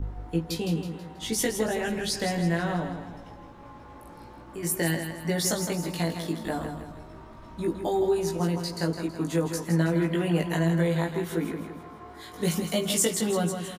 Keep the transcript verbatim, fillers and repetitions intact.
eighteen. She said, what I understand now is that there's some things you can't keep down. You always wanted to tell people jokes, and now you're doing it, and I'm very happy for you. And she said to me once,